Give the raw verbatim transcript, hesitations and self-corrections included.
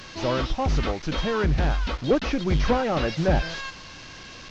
are impossible to tear in half. What should we try on it next?